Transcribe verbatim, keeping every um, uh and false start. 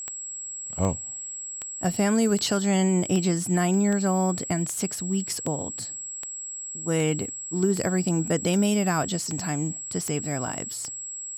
Oh. A family with children ages nine years old and six weeks old would lose everything, but they made it out just in time to save their lives.